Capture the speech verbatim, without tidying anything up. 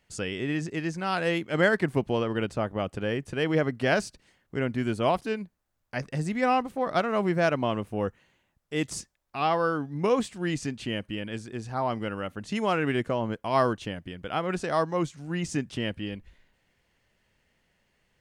Say it is it is not a American football that we're going to talk about today. Today we have a guest. We don't do this often. I, has he been on before? I don't know if we've had him on before. It's our most recent champion is, is how I'm going to reference. He wanted me to call him our champion, but I'm going to say our most recent champion.